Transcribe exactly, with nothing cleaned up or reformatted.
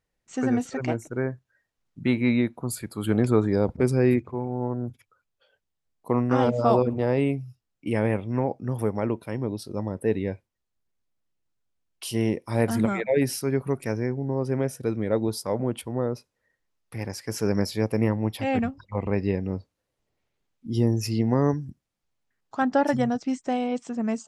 ¿Ese Pues este semestre qué? semestre vi Constitución y Sociedad, pues ahí con, con una Ay, fue, doña ahí. Y a ver, no, no fue maluca y me gustó esa materia. Que, a ver, si lo ajá. hubiera visto, yo creo que hace unos dos semestres me hubiera gustado mucho más. Pero es que este semestre ya tenía mucha pereza Pero, los rellenos. Y encima, ¿cuántos sí, rellenos viste este semestre?